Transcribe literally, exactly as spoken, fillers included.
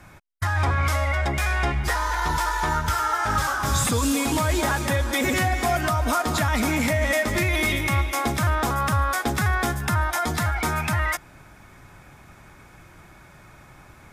सुनी मैया देवी एगो लवर चाही हेवी